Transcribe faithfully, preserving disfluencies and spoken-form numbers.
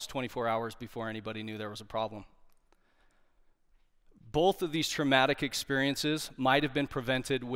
twenty-four hours before anybody knew there was a problem. Both of these traumatic experiences might have been prevented with